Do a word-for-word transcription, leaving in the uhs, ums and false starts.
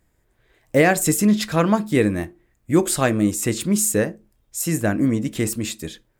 Eğer sesini çıkarmak yerine yok saymayı seçmişse sizden ümidi kesmiştir.